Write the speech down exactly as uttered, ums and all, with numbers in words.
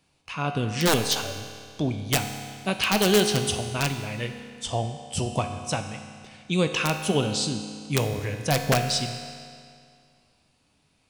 他的热忱不一样。那他的热忱从哪里来呢？从主管的赞美，因为他做的事有人在关心。